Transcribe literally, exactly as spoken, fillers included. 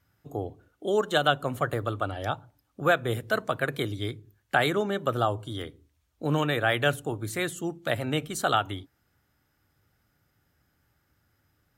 को और ज़्यादा कंफर्टेबल बनाया व बेहतर पकड़ के लिए टायरों में बदलाव किए। उन्होंने राइडर्स को विशेष सूट पहनने की सलाह दी।